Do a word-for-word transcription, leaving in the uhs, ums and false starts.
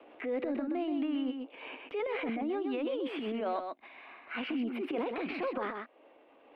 格斗的魅力真的很难用言语形容，还是你自己来感受吧。